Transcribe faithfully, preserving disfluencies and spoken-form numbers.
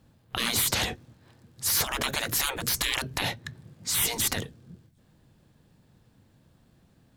愛してる、それだけで全部伝えるって信じてる。